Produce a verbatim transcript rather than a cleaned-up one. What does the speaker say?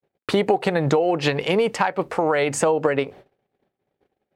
people can indulge in any type of parade celebrating